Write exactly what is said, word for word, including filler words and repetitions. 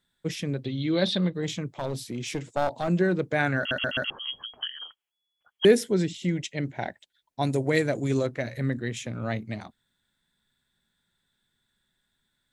notion that the U S immigration policy should fall under the banner. This was a huge impact on the way that we look at immigration right now.